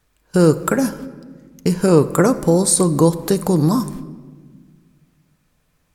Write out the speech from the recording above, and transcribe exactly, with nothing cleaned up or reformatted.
Høkle, jeg høkla på så godt jeg kunne.